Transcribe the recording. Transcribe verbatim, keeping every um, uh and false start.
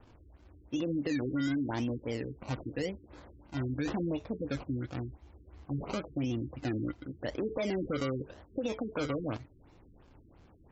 이름도 모르는 나무들 가지를 어, 물선물 쳐주겠습니다. 어, 수업생님, 그 다음에, 일 대는 저를 크게 클 거고요.